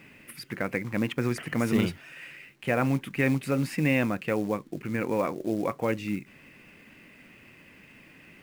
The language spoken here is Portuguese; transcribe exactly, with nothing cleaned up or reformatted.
explicar tecnicamente, mas eu vou explicar mais Sim. ou menos. Que era muito, que é muito usado no cinema, que é o, o primeiro, o, o acorde